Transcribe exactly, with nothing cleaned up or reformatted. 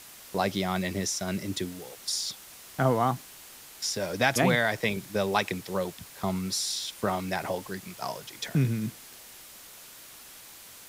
Lycaon and his son into wolves. Oh, wow. So that's Dang. where I think the lycanthrope comes from, that whole Greek mythology term. Mm-hmm.